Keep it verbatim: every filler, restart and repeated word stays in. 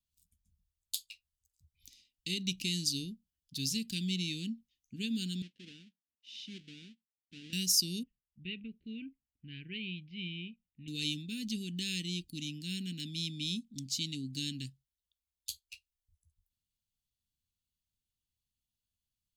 Eddie Kenzo, Jose Chameleone, Rema Namatula, Shiba, Palaso, Bebe Cool na Ray G ni waimbaji hodari kulingana na mimi nchini Uganda.